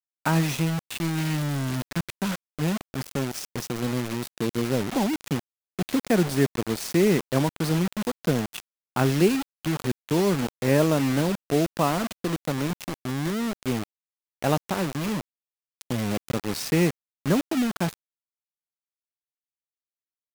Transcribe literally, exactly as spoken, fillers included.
a gente captar, né, essas, essas energias todas aí. Bom, enfim, o que eu quero dizer para você é uma coisa muito importante. A lei do retorno, ela não poupa absolutamente ninguém. Ela está ali é, para você, não como um castigo.